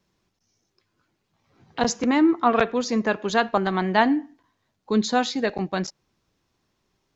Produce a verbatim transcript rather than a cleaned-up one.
Estimem el recurs interposat pel demandant, Consorci de Compensació.